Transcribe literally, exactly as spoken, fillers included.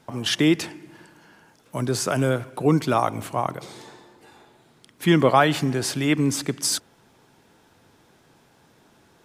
steht. Und es ist eine Grundlagenfrage. In vielen Bereichen des Lebens gibt es